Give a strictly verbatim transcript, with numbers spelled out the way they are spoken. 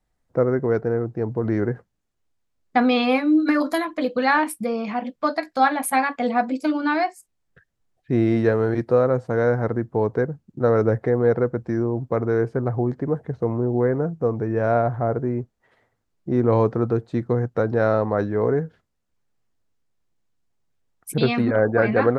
Tarde que voy a tener un tiempo libre. También me gustan las películas de Harry Potter, toda la saga. ¿Te las has visto alguna vez? Sí, ya me vi toda la saga de Harry Potter. La verdad es que me he repetido un par de veces las últimas, que son muy buenas, donde ya Harry y los otros dos chicos están ya mayores. Pero Sí, es sí, muy ya, ya, ya me buena.